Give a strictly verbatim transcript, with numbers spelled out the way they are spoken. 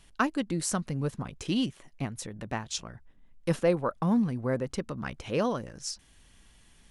"I could do something with my teeth," answered the bachelor, "if they were only where the tip of my tail is."